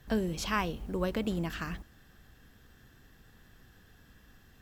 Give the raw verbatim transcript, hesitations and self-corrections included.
เออใช่รู้ไว้ก็ดีนะคะ